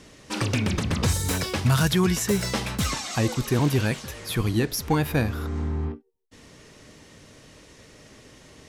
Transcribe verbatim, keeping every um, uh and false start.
Ma radio au lycée, à écouter en direct sur yeps point f r.